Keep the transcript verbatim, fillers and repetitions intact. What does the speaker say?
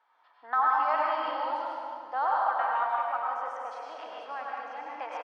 Now here we use the photographic fungus, especially exoantigen test.